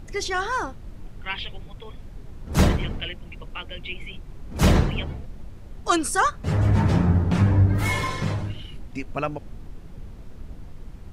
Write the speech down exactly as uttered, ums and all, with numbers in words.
Ka siya ha? Crash akong motor. Hindi ang kalit kong ipapagal, J C. Kuya mo. Unsa? Di pala ma...